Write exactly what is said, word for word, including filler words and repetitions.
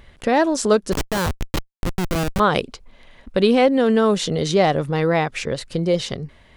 Traddles looked astonished, might, but he had no notion as yet of my rapturous condition.